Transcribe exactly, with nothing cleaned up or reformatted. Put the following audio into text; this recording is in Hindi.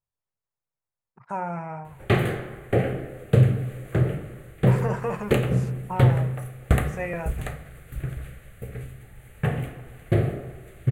हाँ। हाँ, सही बात है।